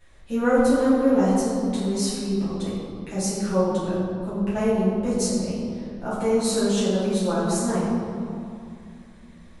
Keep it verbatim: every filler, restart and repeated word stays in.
He wrote an angry letter to Miss Fleabody, as he called her, complaining bitterly of the insertion of his wife's name.